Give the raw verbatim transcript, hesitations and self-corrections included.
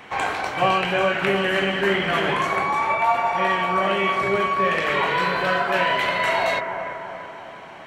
Vaughn Miller Junior in the green helmet. And Ronnie Swifte in the dark bag.